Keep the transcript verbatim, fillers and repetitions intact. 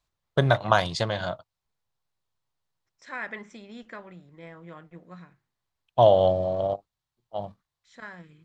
เป็นหนังใหม่ใช่ไหมฮะใช่เป็นซีรีส์เกาหลีแนวย้อนยุคอะค่ะอ๋ออ๋อใช่